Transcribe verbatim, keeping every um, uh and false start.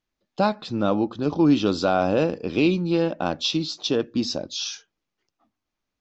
Tak nawuknychu hižo zahe rjenje a čisće pisać.